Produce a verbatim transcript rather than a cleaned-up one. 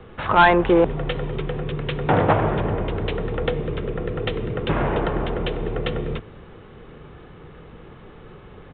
reingehen.